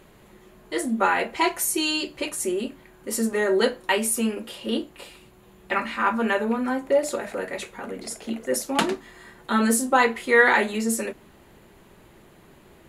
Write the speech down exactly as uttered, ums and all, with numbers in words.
This is by Pexi Pixie. This is their lip icing cake. I don't have another one like this, so I feel like I should probably just keep this one. Um, this is by Pure. I use this in a